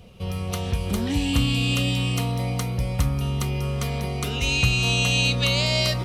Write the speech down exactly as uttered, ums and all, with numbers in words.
Believe, believe in